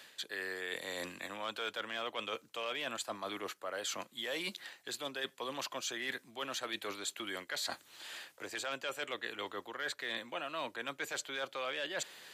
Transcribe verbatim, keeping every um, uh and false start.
eh, en, en un momento determinado cuando todavía no están maduros para eso. Y ahí es donde podemos conseguir buenos hábitos de estudio en casa. Precisamente hacer lo que, lo que ocurre es que, bueno, no, que no empiece a estudiar todavía ya.